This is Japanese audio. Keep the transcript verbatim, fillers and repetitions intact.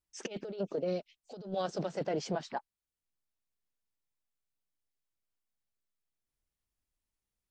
スケートリンクで子供を遊ばせたりしました。